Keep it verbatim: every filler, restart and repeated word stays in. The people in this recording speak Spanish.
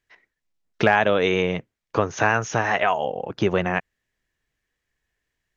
Claro, eh, con Sansa, oh, qué buena.